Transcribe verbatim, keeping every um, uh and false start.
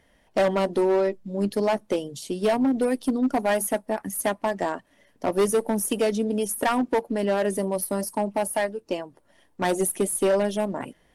é uma dor muito latente e é uma dor que nunca vai se apagar. Talvez eu consiga administrar um pouco melhor as emoções com o passar do tempo, mas esquecê-la jamais.